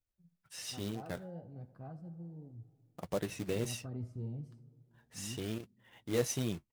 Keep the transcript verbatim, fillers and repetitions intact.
Na Sim, cara. casa, na casa do, do Aparecidense. Aparecidense. Isso. Sim. E assim.